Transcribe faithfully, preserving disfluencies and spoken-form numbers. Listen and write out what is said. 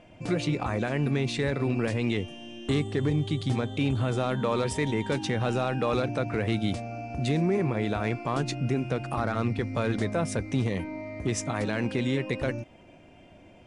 Freshie island में share room रहेंगे। एक केबिन की कीमत तीन हजार डॉलर से लेकर छह हजार डॉलर तक रहेगी, जिनमें महिलाएं पाँच दिन तक आराम के पल बिता सकती हैं। इस आइलैंड के लिए टिकट